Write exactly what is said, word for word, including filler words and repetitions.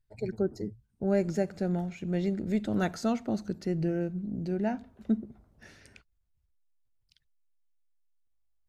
Quel côté? Ouais, exactement. J'imagine, que, vu ton accent, je pense que tu es de, de là.